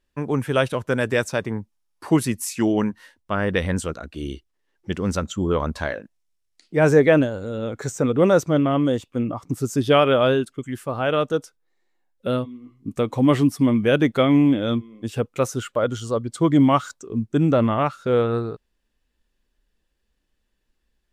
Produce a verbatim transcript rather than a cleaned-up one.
und vielleicht auch deiner derzeitigen Position bei der Hensoldt A G mit unseren Zuhörern teilen? Ja, sehr gerne. Äh, Christian Ladurner ist mein Name. Ich bin achtundvierzig Jahre alt, glücklich verheiratet. Ähm, da kommen wir schon zu meinem Werdegang. Ähm, ich habe klassisch bayerisches Abitur gemacht und bin danach äh,